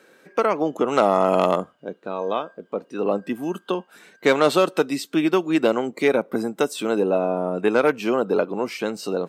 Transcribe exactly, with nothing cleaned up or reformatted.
Però comunque non ha, eccola là, è partito l'antifurto, che è una sorta di spirito guida nonché rappresentazione della, della ragione e della conoscenza della